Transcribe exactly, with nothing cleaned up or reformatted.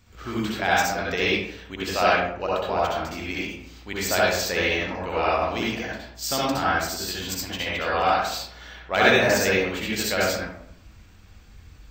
who to ask on a date. We decide what to watch on T V. We decide to stay in or go out on the weekend. Sometimes decisions can change our lives. Write an essay in which you discuss